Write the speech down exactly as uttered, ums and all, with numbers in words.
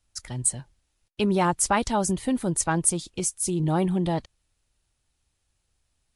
Grenze. Im Jahr zweitausendfünfundzwanzig ist sie neunhundert